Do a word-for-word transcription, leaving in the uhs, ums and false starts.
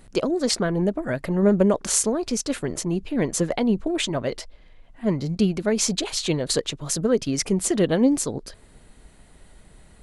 The oldest man in the borough can remember not the slightest difference in the appearance of any portion of it, and indeed the very suggestion of such a possibility is considered an insult.